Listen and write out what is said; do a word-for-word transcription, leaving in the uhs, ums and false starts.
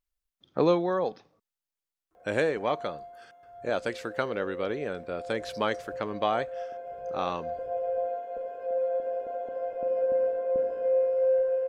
Hello, world. Hey, welcome. Yeah, thanks for coming, everybody, and uh, thanks, Mike, for coming by. Um,